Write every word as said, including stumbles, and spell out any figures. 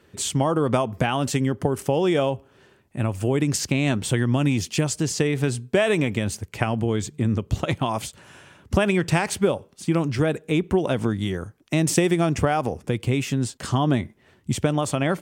smarter about balancing your portfolio and avoiding scams so your money is just as safe as betting against the Cowboys in the playoffs. Planning your tax bill so you don't dread April every year. And saving on travel, vacations coming. You spend less on airfare.